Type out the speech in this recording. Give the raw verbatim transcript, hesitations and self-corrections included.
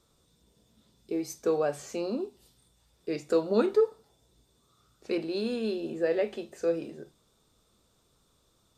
Eu estou assim, eu estou muito feliz. Olha aqui que sorriso.